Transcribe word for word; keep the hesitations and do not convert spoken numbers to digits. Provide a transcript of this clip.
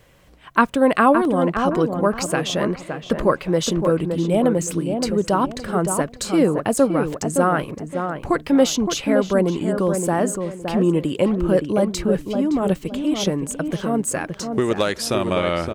After an hour-long an hour public, work, public session, work session, the Port Commission the Port voted Commission unanimously, unanimously to adopt to Concept two as a rough design. design. Port Commission Port Chair Brennan Eagle says community input led to a few modifications of the concept. We would like some uh,